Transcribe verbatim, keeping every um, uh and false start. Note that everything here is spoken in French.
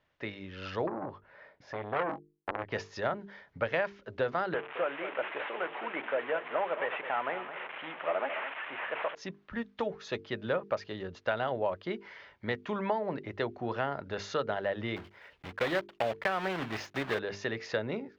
tes jours, c'est là où on questionne. Bref, devant le collet, parce que sur le coup, les Coyotes l'ont repêché quand même, puis probablement qu'il serait sorti plus tôt, ce kid-là, parce qu'il y a du talent au hockey, mais tout le monde était au courant de ça dans la Ligue. Les Coyotes ont quand même décidé de le sélectionner,